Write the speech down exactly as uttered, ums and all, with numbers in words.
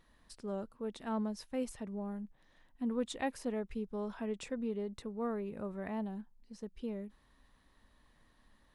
look which Alma's face had worn, and which Exeter people had attributed to worry over Anna, disappeared.